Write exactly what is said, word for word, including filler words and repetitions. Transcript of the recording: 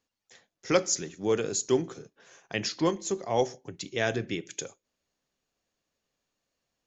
Plötzlich wurde es dunkel, ein Sturm zog auf und die Erde bebte.